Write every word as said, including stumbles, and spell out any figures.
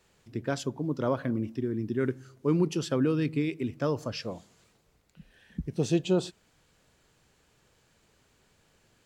En este caso, ¿cómo trabaja el Ministerio del Interior? Hoy mucho se habló de que el Estado falló. Estos hechos